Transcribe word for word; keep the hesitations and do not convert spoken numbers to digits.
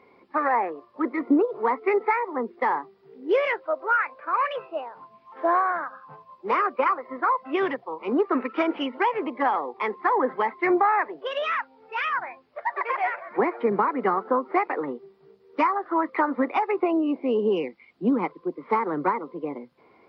Hooray, with this neat Western saddling stuff. Beautiful blonde ponytail. Ah. Now Dallas is all beautiful, and you can pretend she's ready to go. And so is Western Barbie. Giddy up, Dallas. Western Barbie dolls sold separately. Dallas Horse comes with everything you see here. You have to put the saddle and bridle together.